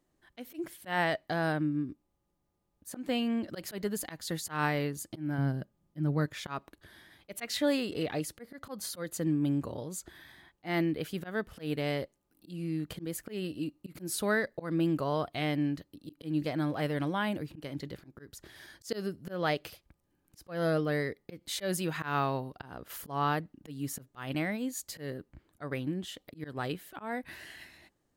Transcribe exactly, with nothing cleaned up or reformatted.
I think that um, something like, so I did this exercise in the in the workshop. It's actually a icebreaker called Sorts and Mingles. And if you've ever played it, you can basically, you, you can sort or mingle, and and you get in a, either in a line, or you can get into different groups. So the, the like, spoiler alert, it shows you how uh, flawed the use of binaries to arrange your life are.